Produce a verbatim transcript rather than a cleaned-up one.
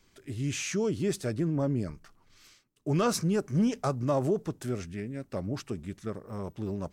Еще есть один момент. У нас нет ни одного подтверждения тому, что Гитлер э, плыл на